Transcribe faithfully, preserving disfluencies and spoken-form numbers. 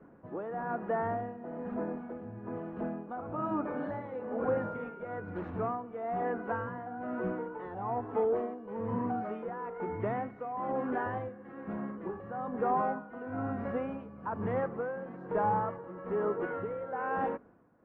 Without that, my bootleg whiskey gets me strong as iron, and on full woozy I could dance all night. With some gone floozy, I'd never stop until the daylight.